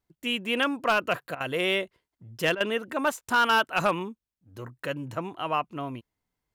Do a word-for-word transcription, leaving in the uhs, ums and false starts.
प्रतिदिनं प्रातःकाले जलनिर्गमस्थानात् अहं दुर्गन्धम् अवाप्नोमि।